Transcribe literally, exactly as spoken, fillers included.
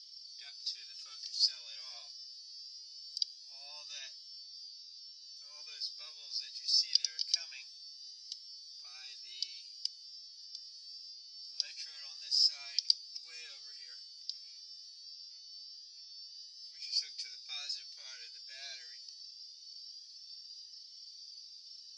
up to the focus cell at all. All that, all those bubbles that you see there are coming by the electrode on this side way over here, which is hooked to the positive part of the battery.